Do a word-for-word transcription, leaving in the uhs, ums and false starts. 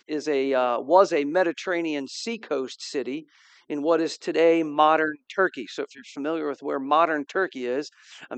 is a uh, was a Mediterranean seacoast city in what is today modern Turkey. So if you're familiar with where modern Turkey is,